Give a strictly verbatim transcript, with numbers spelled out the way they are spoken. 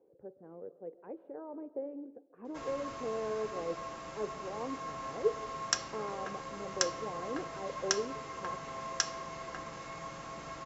personnel where it's like, I share all my things. I don't really care, like, as long as, um, number one, I always have